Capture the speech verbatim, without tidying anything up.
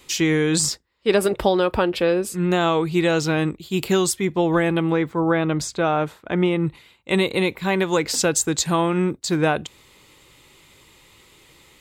shoes. He doesn't pull no punches. No, he doesn't. He kills people randomly for random stuff. I mean, and it, and it kind of like sets the tone to that.